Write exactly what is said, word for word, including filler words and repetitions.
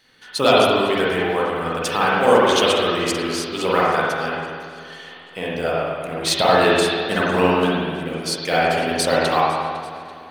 So that was the movie that they were working on at the time, or it was just released. It was, it was around that time. And uh, you know, we started in a room, and you know, this guy came in and started talking.